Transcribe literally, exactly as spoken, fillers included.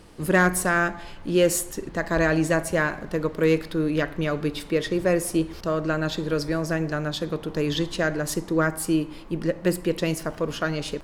wraca, jest taka realizacja tego projektu, jak miał być w pierwszej wersji. To dla naszych rozwiązań, dla naszego tutaj życia, dla sytuacji i bezpieczeństwa poruszania się